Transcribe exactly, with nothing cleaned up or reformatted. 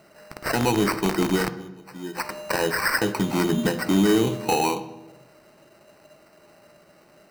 Some of us photograph as secondary material or